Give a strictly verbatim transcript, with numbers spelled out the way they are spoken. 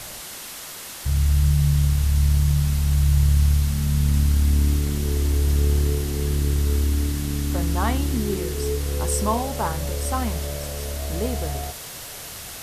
For nine years, a small band of scientists labored